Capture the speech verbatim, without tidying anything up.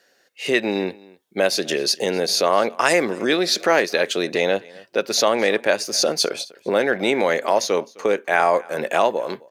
hidden messages in this song. I am really surprised, actually, Dana, that the song made it past the censors. Leonard Nimoy also put out an album